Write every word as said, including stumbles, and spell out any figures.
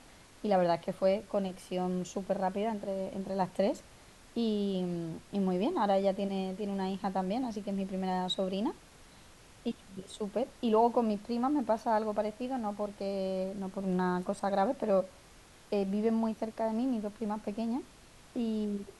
y la verdad es que fue conexión súper rápida entre, entre las tres y, y muy bien. Ahora ella tiene, tiene una hija también, así que es mi primera sobrina y, y súper. Y luego con mis primas me pasa algo parecido, no porque no por una cosa grave, pero eh, viven muy cerca de mí, mis dos primas pequeñas, y